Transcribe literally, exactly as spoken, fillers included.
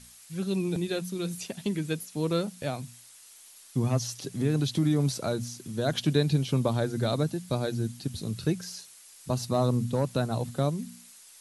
führen nie dazu, dass sie eingesetzt wurde. Ja. Du hast während des Studiums als Werkstudentin schon bei Heise gearbeitet, bei Heise Tipps und Tricks. Was waren dort deine Aufgaben?